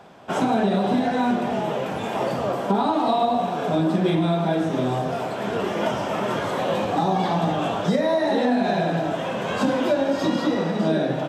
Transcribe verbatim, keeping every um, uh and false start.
上来聊天啊！好好，我们签名要开始了。好好好，耶！陈哥，谢谢，谢谢。